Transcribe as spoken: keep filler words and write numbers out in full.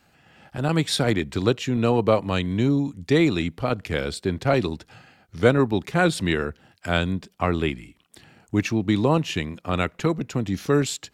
And I'm excited to let you know about my new daily podcast entitled Venerable Casimir and Our Lady, which will be launching on October twenty-first